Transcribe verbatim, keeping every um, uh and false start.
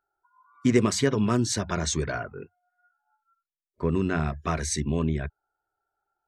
y demasiado mansa para su edad, con una parsimonia